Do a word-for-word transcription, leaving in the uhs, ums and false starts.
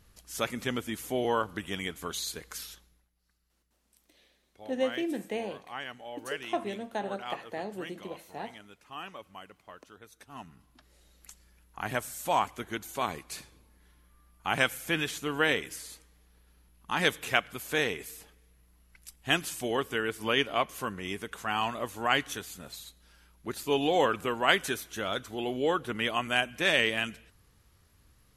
Second Timothy four, beginning at verse six. Tyder tiimen teeg, et see Paavi on karvat tähtäjal võiditi vassa. And the time of my departure has come. I have fought the good fight. I have finished the race. I have kept the faith. Henceforth there is laid up for me the crown of righteousness, which the Lord, the righteous judge, will award to me on that day, and